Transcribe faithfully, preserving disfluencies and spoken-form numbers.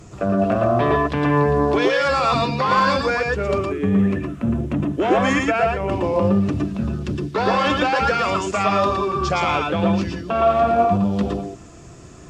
Well, I'm gone away totally. Won't be back no more. Going back down south, child, don't you?